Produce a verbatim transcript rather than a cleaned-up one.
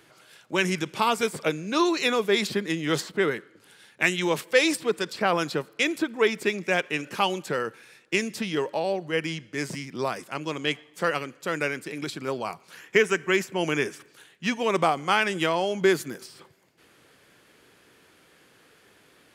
When he deposits a new innovation in your spirit, and you are faced with the challenge of integrating that encounter into your already busy life. I'm going to make turn, I'm going to turn that into English in a little while. Here's the grace moment is. You're going about minding your own business.